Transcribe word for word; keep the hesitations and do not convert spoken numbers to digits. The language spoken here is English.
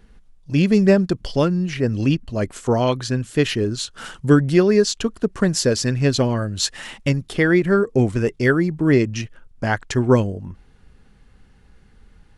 Leaving them to plunge and leap like frogs and fishes, Virgilius took the princess in his arms and carried her over the airy bridge back to Rome.